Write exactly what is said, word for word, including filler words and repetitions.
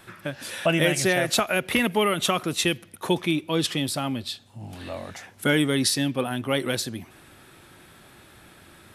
What do you it's make it, uh, a peanut butter and chocolate chip cookie ice cream sandwich. Oh, Lord. Very, very simple and great recipe.